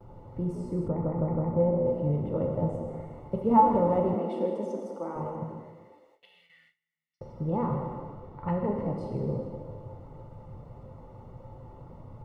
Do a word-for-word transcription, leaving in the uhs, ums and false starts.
be super recommended if you enjoyed this. If you haven't already, make sure to subscribe. Yeah, I will catch you